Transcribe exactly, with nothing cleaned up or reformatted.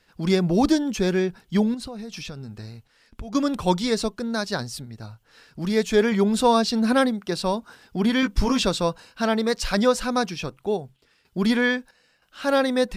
우리의 모든 죄를 용서해 주셨는데 복음은 거기에서 끝나지 않습니다. 우리의 죄를 용서하신 하나님께서 우리를 부르셔서 하나님의 자녀 삼아 주셨고 우리를 하나님의